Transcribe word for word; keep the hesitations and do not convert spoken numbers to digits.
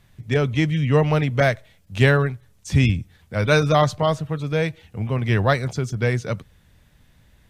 They'll give you your money back guaranteed. Now, that is our sponsor for today, and we're going to get right into today's episode.